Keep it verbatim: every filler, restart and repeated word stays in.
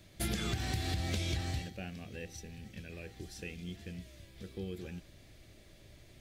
In a band like this, in, in a local scene, you can record when